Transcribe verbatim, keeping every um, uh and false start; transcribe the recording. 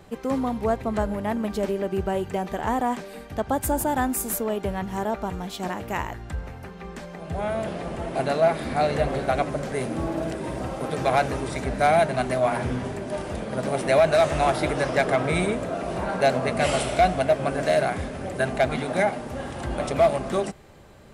itu membuat pembangunan menjadi lebih baik dan terarah, tepat sasaran sesuai dengan harapan masyarakat. Semua adalah hal yang kita anggap penting untuk bahan diskusi kita dengan Dewan. Karena tugas Dewan adalah mengawasi kinerja kami dan memberikan masukan pada pemerintah daerah. Dan kami juga mencoba untuk